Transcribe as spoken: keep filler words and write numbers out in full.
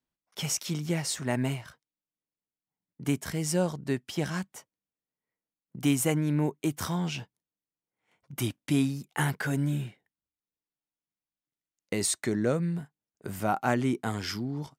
Qu'est-ce qu'il y a sous la mer? Des trésors de pirates? Des animaux étranges? Des pays inconnus? Est-ce que l'homme va aller un jour